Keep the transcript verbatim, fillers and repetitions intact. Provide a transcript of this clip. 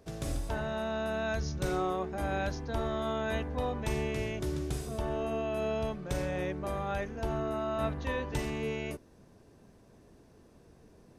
as thou hast died for me. Oh, may my love to thee